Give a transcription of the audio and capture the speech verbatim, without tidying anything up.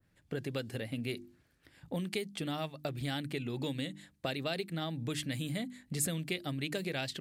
प्रतिबद्ध रहेंगे। उनके चुनाव अभियान के लोगों में पारिवारिक नाम बुश नहीं है, जिसे उनके अमेरिका के राष्ट्र